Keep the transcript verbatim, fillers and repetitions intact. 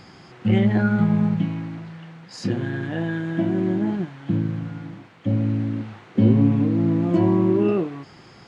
Elsa.